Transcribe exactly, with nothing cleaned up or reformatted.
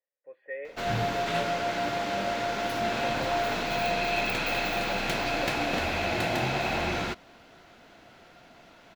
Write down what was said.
Posee...